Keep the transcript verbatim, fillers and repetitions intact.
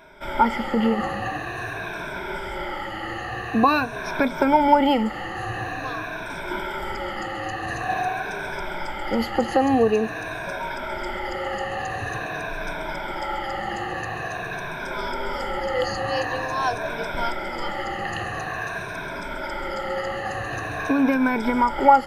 Hai să fugim. Bă, sper să nu murim. Eu sper să nu murim. Trebuie să mergem altul de pe acum. Unde mergem acum?